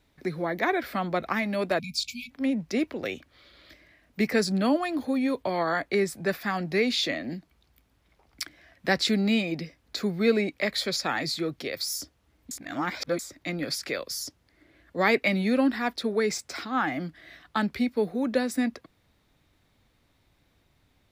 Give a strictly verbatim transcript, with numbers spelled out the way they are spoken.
who I got it from, but I know that it struck me deeply, because knowing who you are is the foundation that you need to really exercise your gifts and your skills, right? And you don't have to waste time on people who doesn't